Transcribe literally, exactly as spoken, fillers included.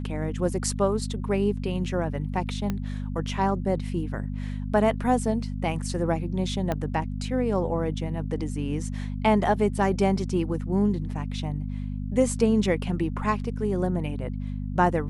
carriage was exposed to grave danger of infection or childbed fever, but at present, thanks to the recognition of the bacterial origin of the disease and of its identity with wound infection, this danger can be practically eliminated by the